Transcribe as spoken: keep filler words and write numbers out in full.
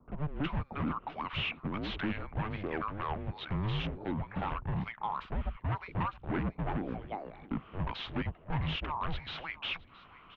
to another cliffs that stand by the inner mountains in the swollen heart of the earth, where the earthquake will alone, asleep where the star as he sleeps.